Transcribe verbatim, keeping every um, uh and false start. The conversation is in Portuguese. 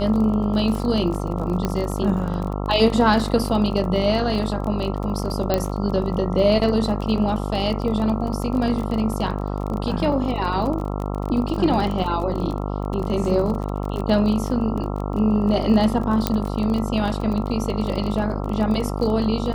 uma influência, vamos dizer assim. Uhum. Aí eu já acho que eu sou amiga dela, eu já comento como se eu soubesse tudo da vida dela, eu já crio um afeto e eu já não consigo mais diferenciar o que, uhum. que é o real e o que, que não é real ali, entendeu? Sim. Então isso, nessa parte do filme, assim, eu acho que é muito isso, ele já, ele já, já mesclou ali, já